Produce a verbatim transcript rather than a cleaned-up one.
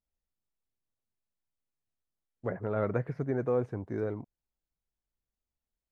Bueno, la verdad es que eso tiene todo el sentido del mundo.